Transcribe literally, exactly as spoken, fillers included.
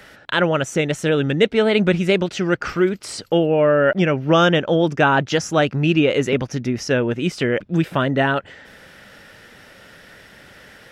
I don't want to say necessarily manipulating, but he's able to recruit or, you know, run an old god just like media is able to do so with Easter. We find out